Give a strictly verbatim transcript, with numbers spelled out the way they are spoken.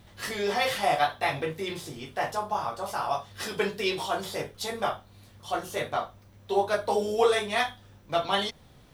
คือให้แขกอะแต่งเป็นธีมสีแต่เจ้าบ่าวเจ้าสาวอะคือเป็นธีมคอนเซปต์เช่นแบบคอนเซปต์แบบตัวการ์ตูนอะไรเงี้ยแบบมาริ